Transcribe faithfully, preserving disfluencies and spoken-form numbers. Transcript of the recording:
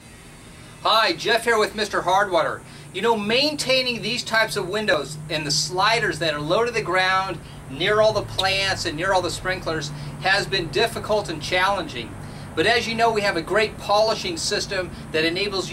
Hi, Jeff here with Mister Hardwater. You know, maintaining these types of windows and the sliders that are low to the ground near all the plants and near all the sprinklers has been difficult and challenging. But as you know, we have a great polishing system that enables you